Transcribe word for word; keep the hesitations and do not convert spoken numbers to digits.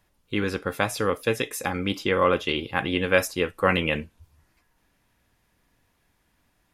He was a professor of physics and meteorology at the University of Groningen.